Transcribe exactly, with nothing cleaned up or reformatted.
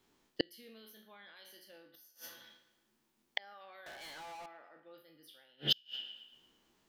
The two most important isotopes, L R and L R, are both in this range.